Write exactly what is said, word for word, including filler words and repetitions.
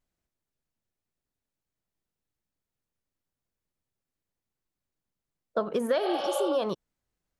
طب ازاي نقيس يعني؟